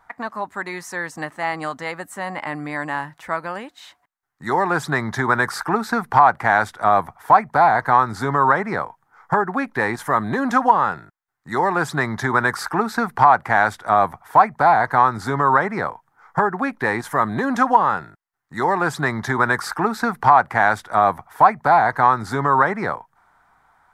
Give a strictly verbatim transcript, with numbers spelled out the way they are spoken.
Technical producers Nathaniel Davidson and Mirna Trogalich. You're listening to an exclusive podcast of Fight Back on Zoomer Radio. Heard weekdays from noon to one. You're listening to an exclusive podcast of Fight Back on Zoomer Radio. Heard weekdays from noon to one. You're listening to an exclusive podcast of Fight Back on Zoomer Radio.